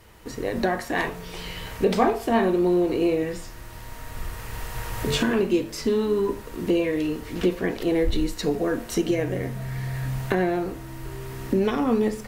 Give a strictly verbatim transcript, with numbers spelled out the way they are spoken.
See that dark side. The bright side of the moon is trying to get two very different energies to work together. Um, not on this